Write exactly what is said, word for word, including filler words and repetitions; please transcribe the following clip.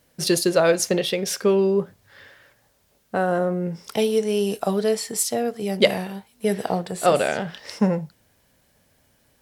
Just as I was finishing school. Um, Are you the older sister or the younger? Yeah. You're the older sister. Older.